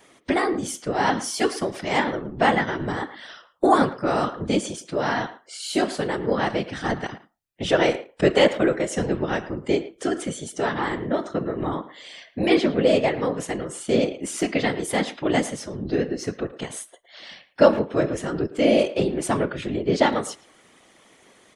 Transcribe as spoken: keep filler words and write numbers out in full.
plein d'histoires sur son frère, donc Balarama, ou encore des histoires sur son amour avec Radha. J'aurai peut-être l'occasion de vous raconter toutes ces histoires à un autre moment, mais je voulais également vous annoncer ce que j'envisage pour la saison deux de ce podcast. Comme vous pouvez vous en douter, et il me semble que je l'ai déjà mentionné,